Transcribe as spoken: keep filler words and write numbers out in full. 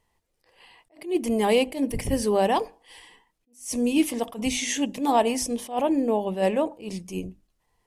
Akken i d-nniɣ yakan deg tazwara, nesmenyif leqdic icudden ɣer yisenfaren n uɣbalu ileddin.